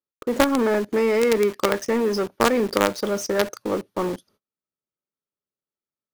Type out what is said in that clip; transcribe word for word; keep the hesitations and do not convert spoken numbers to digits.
Kui tahame, et meie e-riik oleks endiselt parim, tuleb sellesse jätkuvalt panustada.